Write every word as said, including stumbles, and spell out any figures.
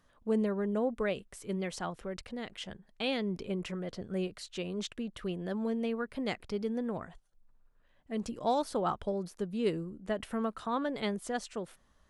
when there were no breaks in their southward connection, and intermittently exchanged between them when they were connected in the north. And he also upholds the view that from a common ancestral